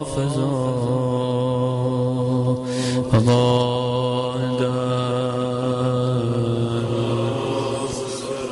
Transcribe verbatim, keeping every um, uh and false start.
حافظا